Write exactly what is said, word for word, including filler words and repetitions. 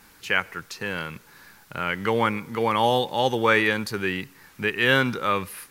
chapter ten, uh, going going all, all the way into the, the end of